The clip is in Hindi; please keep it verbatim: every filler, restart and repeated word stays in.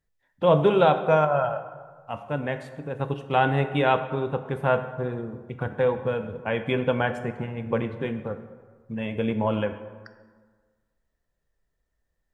तो अब्दुल, आपका आपका नेक्स्ट ऐसा कुछ प्लान है कि आप सबके साथ इकट्ठे होकर आईपीएल का मैच देखें एक बड़ी स्क्रीन पर अपने गली मोहल्ले में?